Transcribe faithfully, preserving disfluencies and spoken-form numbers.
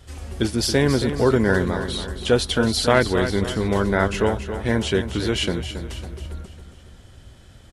is the same as an ordinary mouse, just turned sideways into a more natural handshake position.